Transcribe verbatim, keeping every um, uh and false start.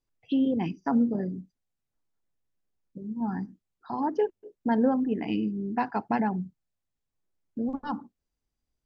thi này xong rồi. Đúng rồi, khó chứ, mà lương thì lại ba cọc ba đồng, đúng không?